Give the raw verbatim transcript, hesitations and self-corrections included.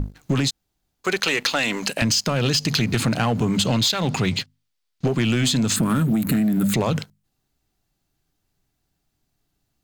released critically acclaimed and stylistically different albums on Saddle Creek. What we lose in the fire, we gain in the flood.